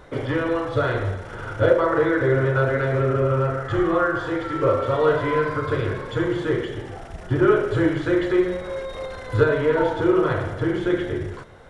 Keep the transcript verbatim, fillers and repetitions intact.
Jim one saying, hey, Barbara, here, two hundred sixty bucks. I'll let you in for ten. two sixty. Did you do it? two sixty? Is that a yes? Two and a half. two sixty.